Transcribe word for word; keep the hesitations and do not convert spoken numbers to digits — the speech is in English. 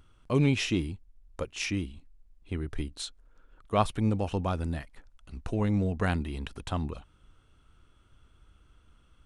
Only she, but she, he repeats, grasping the bottle by the neck and pouring more brandy into the tumbler.